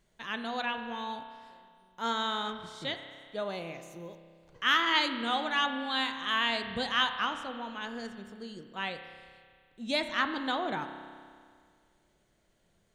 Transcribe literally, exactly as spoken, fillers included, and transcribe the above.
I know what I want. Um, shut your ass up. I know what I want. I, but I also want my husband to lead. Like, yes, I'm a know-it-all.